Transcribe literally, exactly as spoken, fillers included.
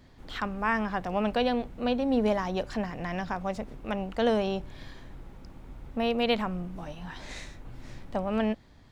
ทำบ้างค่ะแต่ว่ามันก็ยังไม่ได้มีเวลาเยอะขนาดนั้นนะคะเพราะมันก็เลยไม่ไม่ได้ทำบ่อยค่ะแต่ว่ามัน